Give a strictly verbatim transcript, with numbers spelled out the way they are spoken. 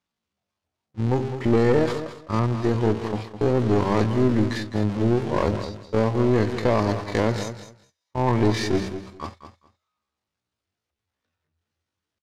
Mauclair, un des reporters de Radio Luxembourg, a disparu à Caracas sans laisser de traces.